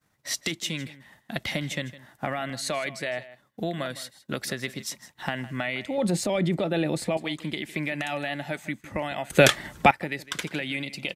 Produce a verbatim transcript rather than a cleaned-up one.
stitching attention around the sides there. Almost looks as if it's handmade. Towards the side you've got the little slot where you can get your fingernail there and hopefully pry off the back of this particular unit to get